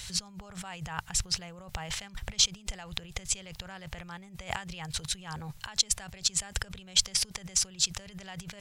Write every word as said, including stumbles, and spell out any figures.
Zombor Vaida a spus la Europa F M președintele Autorității Electorale Permanente Adrian Țuțuianu. Acesta a precizat că primește sute de solicitări de la diverse